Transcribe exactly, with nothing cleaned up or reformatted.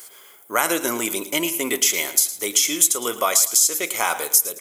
Rather than leaving anything to chance, they choose to live by specific habits that